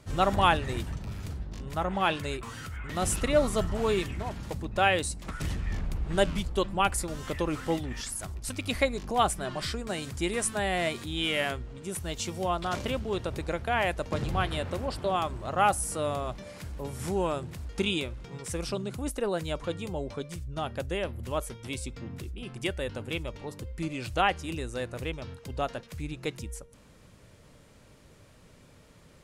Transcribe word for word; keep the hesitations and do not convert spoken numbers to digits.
нормальный, нормальный настрел, забой, но попытаюсь набить тот максимум, который получится. Все-таки Heavy классная машина, интересная, и единственное, чего она требует от игрока, это понимание того, что раз э, в три совершенных выстрела необходимо уходить на КД в двадцать две секунды. И где-то это время просто переждать или за это время куда-то перекатиться.